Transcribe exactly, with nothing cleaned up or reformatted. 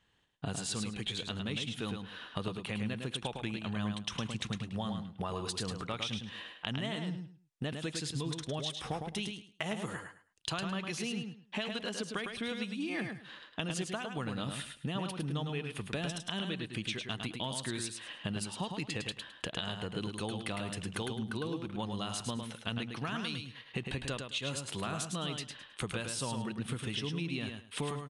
As a Sony Pictures animation film, although it became a Netflix property around twenty twenty-one while it was still in production, and then Netflix's most watched property ever. Time magazine held it as a breakthrough of the year. And as if that weren't enough, now it's been nominated for Best Animated Feature at the Oscars and is hotly tipped to add that little gold guy to the Golden Globe it won last month and the Grammy it picked up just last night for Best Song Written for Visual Media for